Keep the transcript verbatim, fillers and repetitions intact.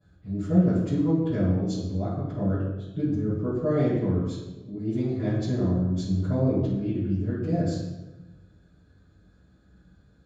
In front of two hotels a block apart stood their proprietors, waving hats and arms and calling to me to be their guest.